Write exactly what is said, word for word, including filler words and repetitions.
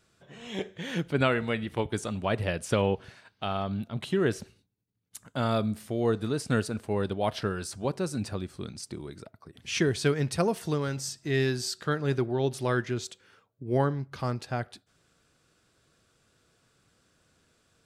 But now we're mainly focused on Whitehead. So um, I'm curious, um, for the listeners and for the watchers, what does IntelliFluence do exactly? Sure. So IntelliFluence is currently the world's largest warm contact